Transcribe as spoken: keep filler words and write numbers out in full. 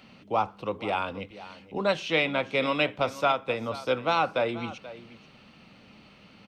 quattro piani. Una scena che non è passata inosservata ai vicini